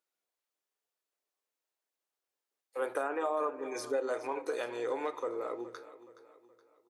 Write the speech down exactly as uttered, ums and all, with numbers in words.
طب انت يعني اقرب بالنسبة لك مامتك يعني امك ولا ابوك؟